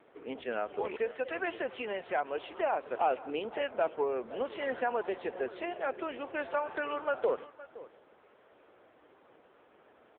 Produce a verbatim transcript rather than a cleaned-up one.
incinerator. Cred că trebuie să ține seamă și de asta. Altminte, dacă nu ține seamă de cetățeni, atunci lucrurile stau în felul următor.